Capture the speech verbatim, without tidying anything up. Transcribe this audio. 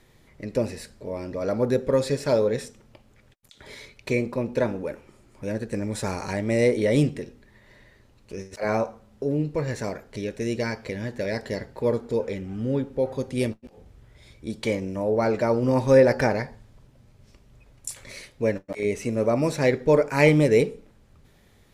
Entonces, cuando hablamos de procesadores, ¿qué encontramos? Bueno, obviamente tenemos a A M D y a Intel. Entonces, para un procesador que yo te diga que no se te vaya a quedar corto en muy poco tiempo y que no valga un ojo de la cara, bueno, eh, si nos vamos a ir por A M D,